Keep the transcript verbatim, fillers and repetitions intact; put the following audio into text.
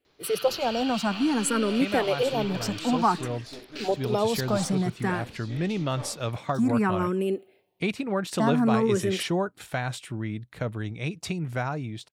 Siis tosiaan en osaa vielä sanoa, mitä ne elämykset ovat, mutta mä uskoisin, että kirjalla on niin eighteen Words to Live By is a short, fast read covering eighteen values